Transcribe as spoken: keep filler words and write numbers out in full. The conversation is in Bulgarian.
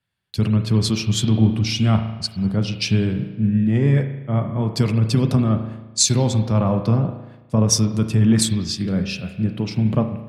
алтернатива всъщност и да го уточня. Искам да кажа, че не е алтернативата на сериозната работа, това да, се, да ти е лесно да си играеш шах. Не е точно обратно.